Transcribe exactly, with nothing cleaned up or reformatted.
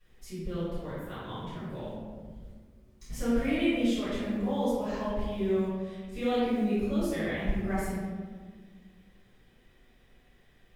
to build towards that long-term goal. So creating these short-term goals will help you feel like you're moving closer and progressing